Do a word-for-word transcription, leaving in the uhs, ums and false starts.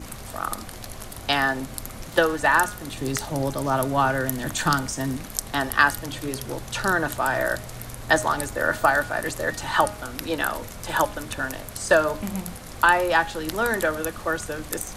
from. And those aspen trees hold a lot of water in their trunks, and, and aspen trees will turn a fire as long as there are firefighters there to help them, you know, to help them turn it. So mm-hmm. I actually learned over the course of this